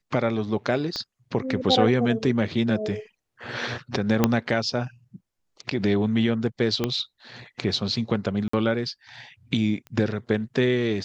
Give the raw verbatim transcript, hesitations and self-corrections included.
para los locales, porque pues Para obviamente los- imagínate tener una casa que de un millón de pesos, que son cincuenta mil dólares, y de repente